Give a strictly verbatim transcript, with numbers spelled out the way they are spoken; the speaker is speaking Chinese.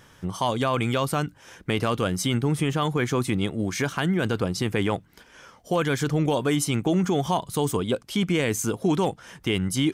号一零一三，每条短信通讯商会收取您五十韩元的短信费用，或者是通过微信公众号搜索 T B S 互动，点击